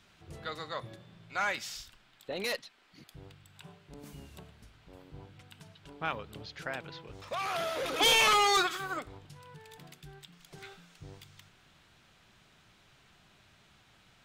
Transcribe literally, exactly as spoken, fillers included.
Go, go, go. Nice! Dang it! Wow, it was Travis with it. Oh!